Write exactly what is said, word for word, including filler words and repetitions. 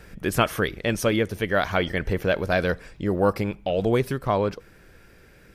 It's not free. And so you have to figure out how you're going to pay for that with either you're working all the way through college